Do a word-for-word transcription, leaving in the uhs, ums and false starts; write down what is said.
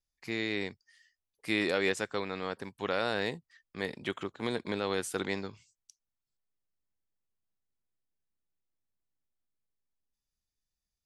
que, que había sacado una nueva temporada, ¿eh? Me, yo creo que me, la me la voy a estar viendo.